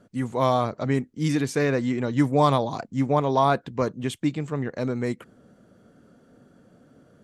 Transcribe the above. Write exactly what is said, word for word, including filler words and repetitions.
You've, uh, I mean, easy to say that you, you know, you've won a lot. You've won a lot, but just speaking from your M M A